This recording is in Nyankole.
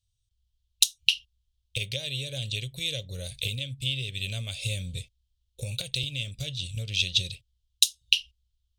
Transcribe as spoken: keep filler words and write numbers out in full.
Egaari y'erangi erikwiragura eine emipiira ebiri n'amahembe kwonka teine empagi n'orujegyere.